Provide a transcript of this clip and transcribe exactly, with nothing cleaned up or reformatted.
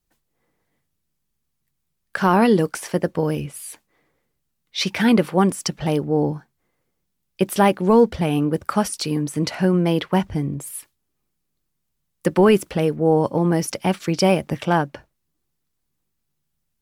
Kara looks for the boys. She kind of wants to play war. It's like role-playing with costumes and homemade weapons. The boys play war almost every day at the club.